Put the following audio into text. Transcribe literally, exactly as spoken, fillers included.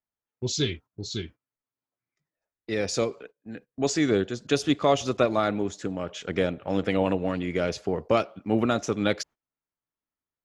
We'll see. We'll see. Yeah, so we'll see there. Just just be cautious if that line moves too much. Again, only thing I want to warn you guys for. But moving on to the next